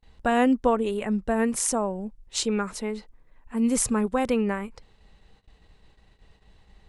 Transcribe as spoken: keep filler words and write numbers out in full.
"Burned body and burnt soul," she muttered, "and this my wedding night."